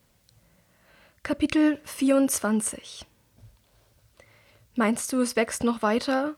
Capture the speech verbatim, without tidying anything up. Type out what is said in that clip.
Kapitel vierundzwanzig. Meinst du, es wächst noch weiter?